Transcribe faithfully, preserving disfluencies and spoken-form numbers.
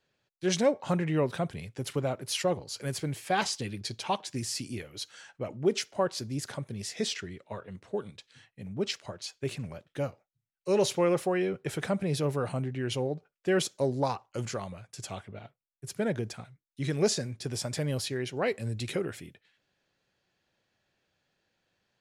There's no hundred-year-old company that's without its struggles, and it's been fascinating to talk to these C E Os about which parts of these companies' history are important and which parts they can let go. A little spoiler for you, if a company is over one hundred years old, there's a lot of drama to talk about. It's been a good time. You can listen to the Centennial series right in the Decoder feed.